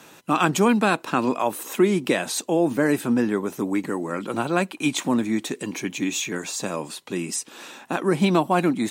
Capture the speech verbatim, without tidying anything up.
Now, I'm joined by a panel of three guests, all very familiar with the Uyghur world, and I'd like each one of you to introduce yourselves, please. Uh, Rahima, why don't you